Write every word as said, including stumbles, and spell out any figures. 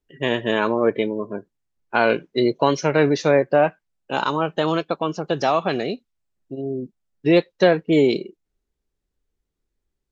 হ্যাঁ, হ্যাঁ, আমার ওইটাই মনে হয়। আর এই কনসার্টের বিষয়টা, আহ, আমার তেমন একটা কনসার্টে যাওয়া হয় নাই। উম, দুই একটা আর কি।